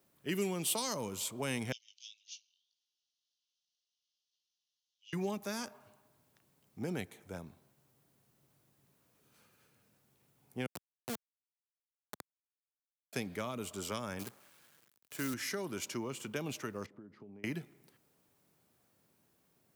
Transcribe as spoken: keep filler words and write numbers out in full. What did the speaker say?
even when sorrow is weighing heavy. You want that? Mimic them. You know, I think God is designed to show this to us, to demonstrate our spiritual need.